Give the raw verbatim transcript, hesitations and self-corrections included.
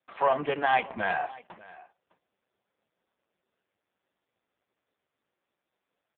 from the nightmare.